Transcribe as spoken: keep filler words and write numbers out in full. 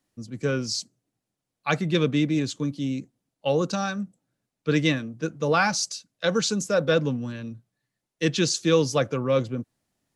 It's because I could give a B B to Squinky all the time. But again, the, the last, ever since that Bedlam win, it just feels like the rug's been